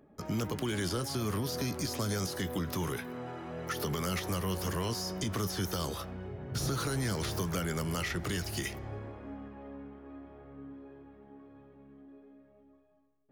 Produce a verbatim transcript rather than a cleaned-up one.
на популяризацию русской и славянской культуры, чтобы наш народ рос и процветал, сохранял, что дали нам наши предки.